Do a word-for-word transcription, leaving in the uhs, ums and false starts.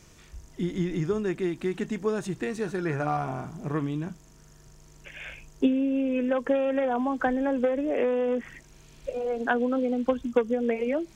¿Y, y, y dónde, qué, qué, qué tipo de asistencia se les da, Romina? Y lo que le damos acá en el albergue es, eh, algunos vienen por su propio medio,